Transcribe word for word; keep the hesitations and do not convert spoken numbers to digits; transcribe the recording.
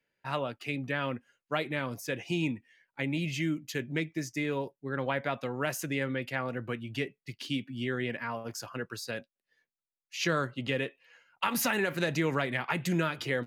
Hala came down right now and said, Heen, I need you to make this deal. We're going to wipe out the rest of the M M A calendar, but you get to keep Yuri and Alex one hundred percent. Sure, you get it. I'm signing up for that deal right now. I do not care.